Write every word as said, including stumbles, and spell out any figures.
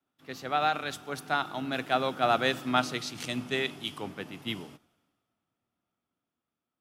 que se va a dar respuesta a un mercado cada vez más exigente y competitivo.